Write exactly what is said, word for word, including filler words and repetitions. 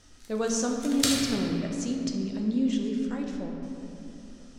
There was something in the tone that seemed to me unusually frightful.